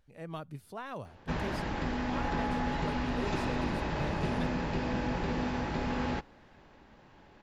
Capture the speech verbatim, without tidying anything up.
It might be flour, because I imagine